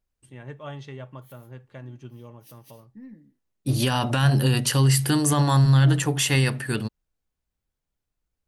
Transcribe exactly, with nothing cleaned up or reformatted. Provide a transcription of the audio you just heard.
Yani hep aynı şey yapmaktan, hep kendi vücudunu yormaktan falan. Ya ben e, çalıştığım zamanlarda çok şey yapıyordum.